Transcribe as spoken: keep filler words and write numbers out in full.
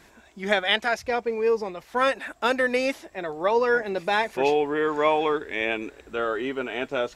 You have anti-scalping wheels on the front, underneath, and a roller in the back. For full rear roller, and there are even anti